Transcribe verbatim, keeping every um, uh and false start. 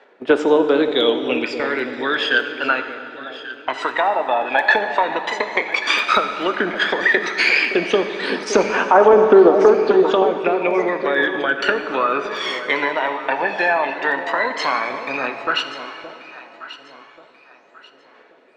Just a little bit ago, when we started worship, and I I forgot about it, and I couldn't find the plank. I was looking for it. And so so I went through the first three songs not knowing where my, my pick was, and then I, I went down during prayer time, and I rushed